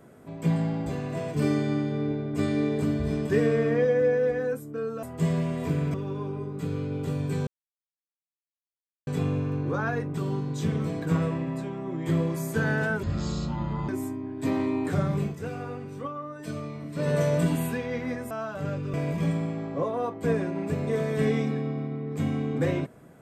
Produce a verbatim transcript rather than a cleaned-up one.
This beloved, why don't you come to your senses? Come down from your fancies. Open the gate. Make